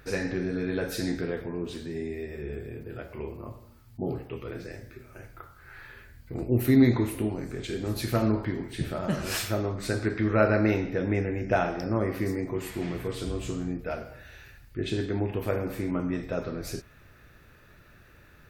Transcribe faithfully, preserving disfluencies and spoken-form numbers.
Per esempio delle relazioni pericolose di, della Clò, no? Molto per esempio, ecco. Un film in costume, mi piace, non si fanno più, si, fa, si fanno sempre più raramente, almeno in Italia, no? I film in costume, forse non solo in Italia. Mi piacerebbe molto fare un film ambientato nel settanta.